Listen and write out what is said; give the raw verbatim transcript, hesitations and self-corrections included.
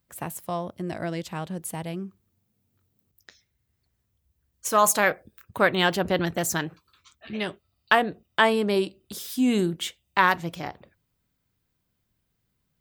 successful in the early childhood setting? So I'll start, Courtney, I'll jump in with this one. You know, I'm, I am a huge advocate